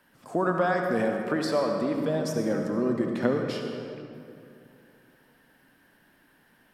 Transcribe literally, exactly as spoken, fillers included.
Quarterback, they have a pretty solid defense. They got a really good coach.